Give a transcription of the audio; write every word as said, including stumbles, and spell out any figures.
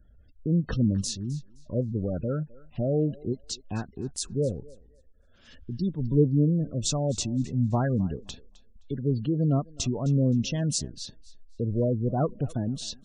inclemency of the weather held it at its will. The deep oblivion of solitude environed it. It was given up to unknown chances. It was without defense,